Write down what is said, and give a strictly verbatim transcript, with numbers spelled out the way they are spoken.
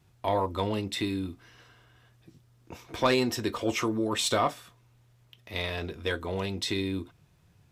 are going to play into the culture war stuff, and they're going to